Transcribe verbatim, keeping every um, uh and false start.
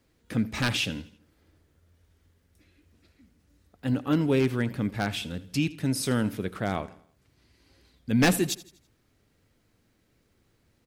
compassion. An unwavering compassion, a deep concern for the crowd. The message